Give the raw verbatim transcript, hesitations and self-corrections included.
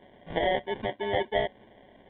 something like that.